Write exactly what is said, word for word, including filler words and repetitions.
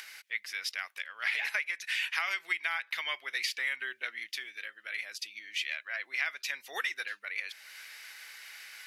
exist out there, right? Yeah. Like, it's, how have we not come up with a standard W two that everybody has to use yet, right? We have a ten forty that everybody has.